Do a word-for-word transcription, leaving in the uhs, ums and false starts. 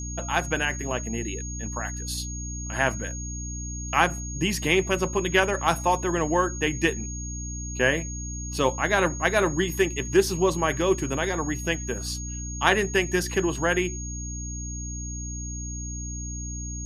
I've been acting like an idiot in practice. I have been. I've these game plans I'm putting together, I thought they were going to work. They didn't. Okay? So I gotta I gotta rethink. If this was my go-to, then I gotta rethink this. I didn't think this kid was ready.